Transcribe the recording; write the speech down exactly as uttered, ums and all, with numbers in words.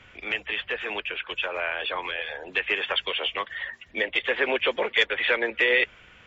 me entristece mucho escuchar a Jaume decir estas cosas, ¿no? Me entristece mucho porque precisamente